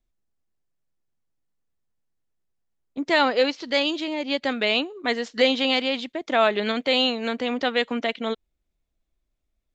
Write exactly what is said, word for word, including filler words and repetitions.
Então, eu estudei engenharia também, mas eu estudei engenharia de petróleo. Não tem, não tem muito a ver com tecnologia.